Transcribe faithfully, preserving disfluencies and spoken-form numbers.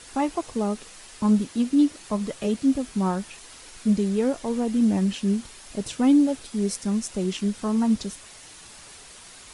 Five o'clock on the evening of the eighteenth of March, in the year already mentioned, a train left Euston Station for Manchester.